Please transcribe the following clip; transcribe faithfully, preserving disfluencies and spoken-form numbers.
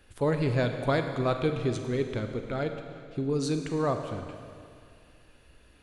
For he had quite glutted his great appetite, he was interrupted.